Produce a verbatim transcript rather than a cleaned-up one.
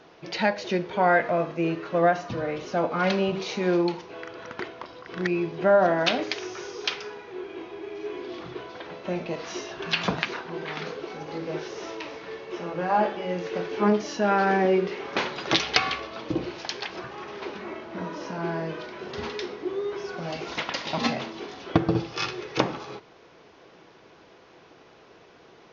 textured part of the clerestory. So I need to reverse. I think it's, hold on, let's do this. So that is the front side. Front side. This way. Okay.